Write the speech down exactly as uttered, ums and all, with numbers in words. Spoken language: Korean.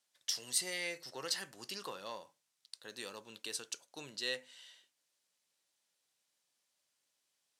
중세 국어를 잘 못 읽어요. 그래도 여러분께서 조금 이제